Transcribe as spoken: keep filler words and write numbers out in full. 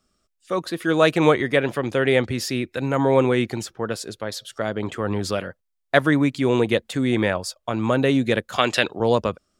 Folks, if you're liking what you're getting from thirty M P C, the number one way you can support us is by subscribing to our newsletter. Every week, you only get two emails. On Monday, you get a content roll-up of